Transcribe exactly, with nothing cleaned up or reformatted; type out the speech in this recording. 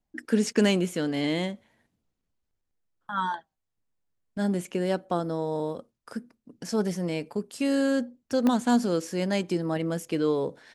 苦しくないんですよね。はい。なんですけど、やっぱあの、く、そうですね、呼吸と、まあ、酸素を吸えないっていうのもありますけど、